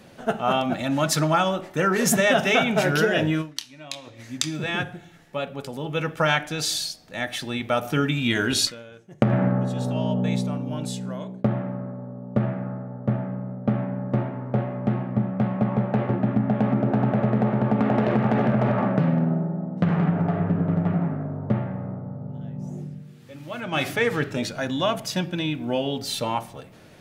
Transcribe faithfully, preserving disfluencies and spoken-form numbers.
Um, and once in a while, there is that danger, okay. and you, you know, you do that. But with a little bit of practice, actually about thirty years, uh, it's just all based on one stroke. Nice. And one of my favorite things, I love timpani rolled softly.